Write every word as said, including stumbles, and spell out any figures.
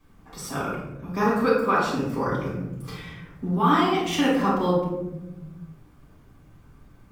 So I've got a quick question for you. Why should a couple